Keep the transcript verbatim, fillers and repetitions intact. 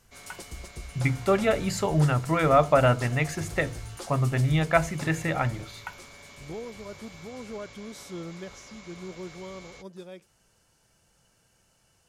Victoria hizo una prueba para The Next Step cuando tenía casi trece años. Bonjour à toutes, bonjour à tous, merci de nous rejoindre en direct.